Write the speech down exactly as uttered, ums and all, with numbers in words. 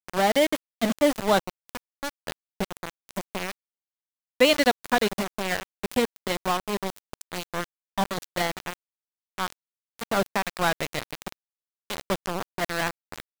threaded, and his wasn't. They ended up cutting his hair. The kids did while he was asleep or almost dead. Um, I was kind of glad they did. It was a little better after.